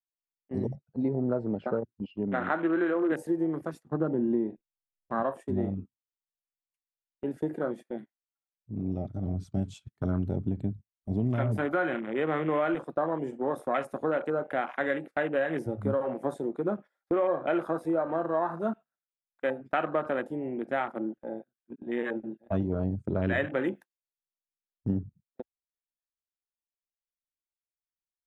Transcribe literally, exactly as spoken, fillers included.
اللي هو امم. ليهم لازمة شوية في كان الجيم. حد بيقول لي الاوميجا ثلاثة دي ما ينفعش تاخدها بالليل، ما اعرفش ليه. لا ايه الفكره مش فاهم. لا، أنا ما سمعتش الكلام ده قبل كده. أظن كان عادي. صيدلي انا جايبها منه وقال لي خطامه مش بوصف، عايز تاخدها كده كحاجه ليك فايده يعني ذاكره ومفاصل وكده. قلت له اه. قال لي خلاص هي مره واحده كانت عارف بقى ثلاثين بتاع في ال- اللي هي ال- أيوه أيوه، في العلبة. العلبه دي. مم.